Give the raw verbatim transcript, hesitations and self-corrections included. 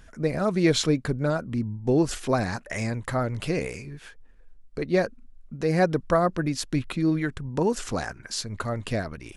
They obviously could not be both flat and concave, but yet they had the properties peculiar to both flatness and concavity.